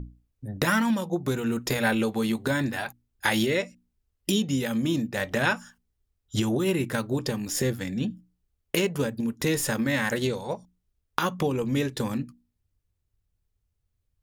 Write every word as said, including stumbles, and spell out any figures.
Dano ma gubedo lutela lobo Uganda aye Idi Amin Dada, Yoweri Kaguta Museveni, Edward Mutesa me ariyo, Apollo Milton